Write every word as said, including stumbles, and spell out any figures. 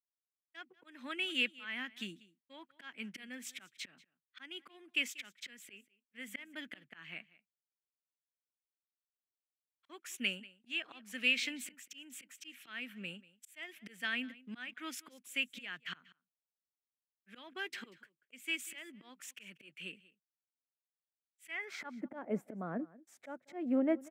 तब उन्होंने ये पाया कि कोक का इंटरनल स्ट्रक्चर हनीकॉम्ब के स्ट्रक्चर से रिजेंबल करता है। हुक्स ने ये ऑब्जर्वेशन सोलह सौ पैंसठ में सेल्फ डिजाइन्ड माइक्रोस्कोप से किया था। रॉबर्ट हुक इसे सेल बॉक्स कहते थे। सेल शब्द का इस्तेमाल स्ट्रक्चर यूनिट्स